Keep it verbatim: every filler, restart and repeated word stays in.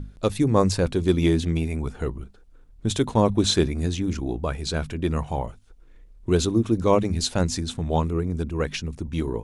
A few months after Villiers' meeting with Herbert, Mister Clark was sitting as usual by his after-dinner hearth, resolutely guarding his fancies from wandering in the direction of the bureau.